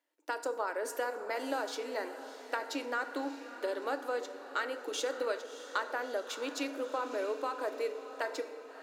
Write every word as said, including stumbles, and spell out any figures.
ताचो वारसदार मेल्लो आशिल्ल्यान ताची नातू धर्मध्वज आनी कुशध्वज आतां लक्ष्मीची कृपा मेळोवपा खातीर ताचे